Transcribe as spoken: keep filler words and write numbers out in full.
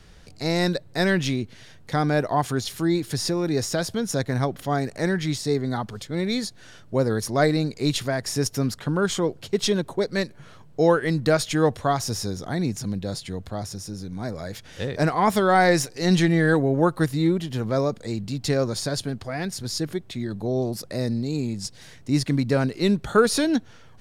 And energy. ComEd offers free facility assessments that can help find energy-saving opportunities, whether it's lighting, H V A C systems, commercial kitchen equipment, or industrial processes. I need some industrial processes in my life. Hey. An authorized engineer will work with you to develop a detailed assessment plan specific to your goals and needs. These can be done in person